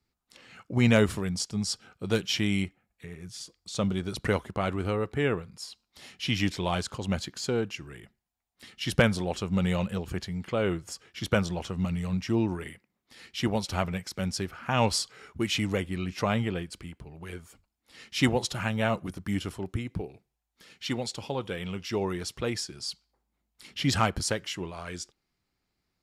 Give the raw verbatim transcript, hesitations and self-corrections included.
We know, for instance, that she is somebody that's preoccupied with her appearance. She's utilised cosmetic surgery. She spends a lot of money on ill-fitting clothes. She spends a lot of money on jewellery. She wants to have an expensive house, which she regularly triangulates people with. She wants to hang out with the beautiful people. She wants to holiday in luxurious places. She's hypersexualised.